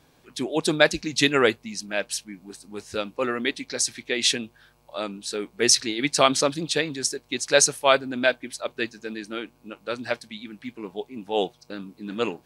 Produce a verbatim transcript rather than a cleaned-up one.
to automatically generate these maps with, with um, polarimetric classification. Um, so basically, every time something changes, that gets classified and the map gets updated, and there's no, no doesn't have to be even people involved um, in the middle.